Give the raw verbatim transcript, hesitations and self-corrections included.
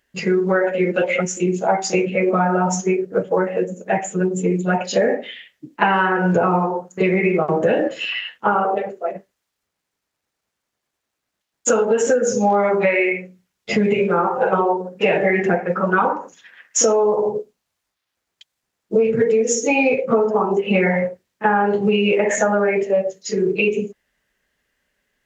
to where a few of the trustees actually came by last week before His Excellency's lecture, and um, they really loved it. Uh, next slide. So this is more of a two D map, and I'll get very technical now. So we produced the protons here, and we accelerated to eighty